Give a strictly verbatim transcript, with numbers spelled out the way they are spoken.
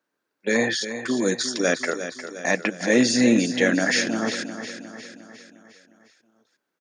This to its letter, advising international